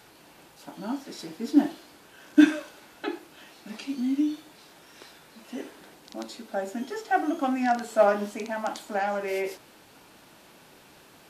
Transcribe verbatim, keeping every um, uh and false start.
It's like MasterChef, isn't it? Gotta keep moving. That's it. Watch your placement. Just have a look on the other side and see how much flour there.